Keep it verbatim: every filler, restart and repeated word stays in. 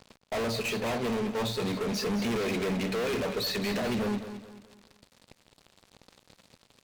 Alla società viene imposto di consentire ai rivenditori la possibilità di